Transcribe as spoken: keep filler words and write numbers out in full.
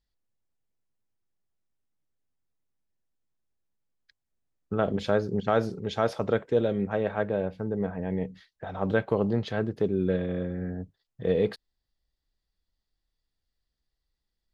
لا، مش عايز مش عايز مش عايز حضرتك تقلق من اي حاجه يا فندم. يعني احنا حضرتك واخدين شهاده ال